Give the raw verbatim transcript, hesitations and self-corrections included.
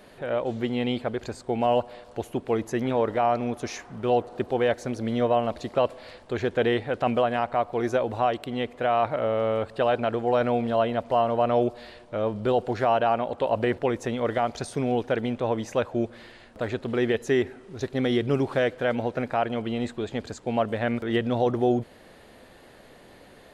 obviněných, aby přezkoumal postup policejního orgánu, což bylo typově, jak jsem zmiňoval, například to, že tedy tam byla nějaká kolize obhájkyně, která chtěla jít na dovolenou, měla ji naplánovanou, bylo požádáno o to, aby policejní orgán přesunul termín toho výslechu. Takže to byly věci, řekněme, jednoduché, které mohl ten kárně obviněný skutečně přezkoumat během jednoho, dvou